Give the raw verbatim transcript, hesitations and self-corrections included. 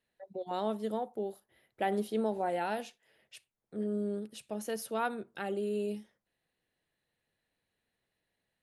Mois environ pour planifier mon voyage. Je, hum, je pensais soit m- aller